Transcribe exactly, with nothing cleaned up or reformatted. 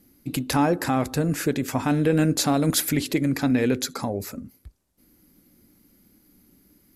Digitalkarten für die vorhandenen zahlungspflichtigen Kanäle zu kaufen.